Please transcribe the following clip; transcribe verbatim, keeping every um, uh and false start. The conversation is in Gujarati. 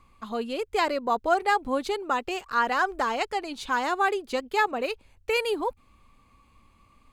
હોઈએ ત્યારે બપોરના ભોજન માટે આરામદાયક અને છાયાવાળી જગ્યા મળે તેની હું